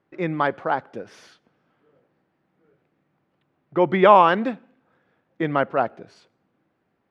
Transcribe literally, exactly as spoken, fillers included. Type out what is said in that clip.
in my practice. Go beyond in my practice.